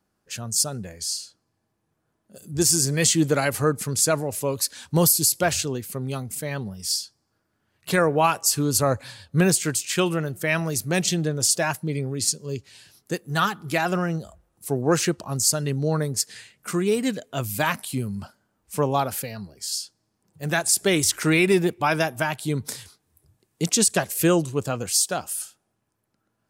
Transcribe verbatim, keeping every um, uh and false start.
on Sundays. This is an issue that I've heard from several folks, most especially from young families. Kara Watts, who is our minister to children and families, mentioned in a staff meeting recently that not gathering for worship on Sunday mornings created a vacuum for a lot of families. And that space created by that vacuum, it just got filled with other stuff.